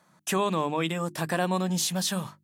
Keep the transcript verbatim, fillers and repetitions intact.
今日の思い出を宝物にしましょう。